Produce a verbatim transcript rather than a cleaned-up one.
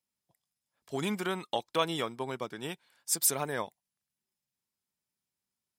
본인들은 억 단위 연봉을 받으니 씁쓸하네요.